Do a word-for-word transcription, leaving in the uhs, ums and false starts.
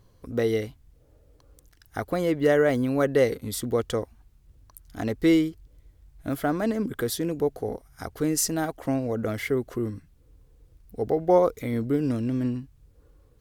beye akwanya biara nyi wode nsuboto anepei mframa na mrikasu no boko akwansina akron wodonhwe kurum wobobo enwebru nonum